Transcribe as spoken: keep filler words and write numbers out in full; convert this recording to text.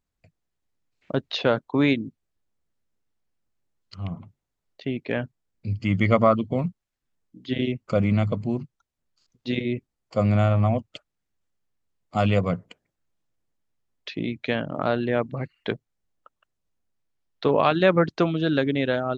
अच्छा, क्वीन। हाँ। ठीक है। दीपिका पादुकोण, जी। करीना कपूर, जी। कंगना रनौत, आलिया भट्ट। ठीक है, आलिया भट्ट। तो आलिया भट्ट तो मुझे लग नहीं रहा है,